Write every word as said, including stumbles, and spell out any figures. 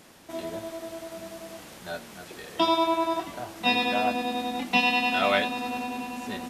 Yeah. Not, not today. Oh, thank God. No, wait. Sin.